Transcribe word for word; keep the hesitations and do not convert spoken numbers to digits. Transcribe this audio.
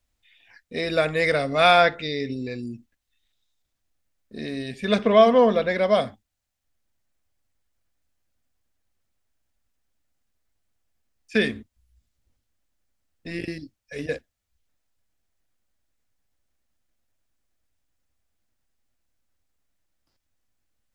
Eh, la negra va, que el, el, eh, ¿sí la has probado o no? La negra va. Sí. Y ella,